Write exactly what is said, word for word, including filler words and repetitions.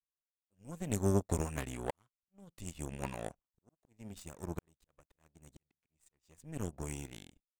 Ũmũthĩ nĩ gũgũkorwo na riũa no ti ihiũ mũno, gũkũ ithimi cia ũrugarĩ ikĩambatĩra nginyagia digrii Celsius mĩrongo ĩrĩ.